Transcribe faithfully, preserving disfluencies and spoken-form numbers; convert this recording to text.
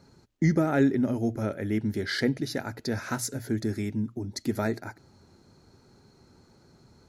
Überall in Europa erleben wir schändliche Akte, hasserfüllte Reden und Gewaltakte.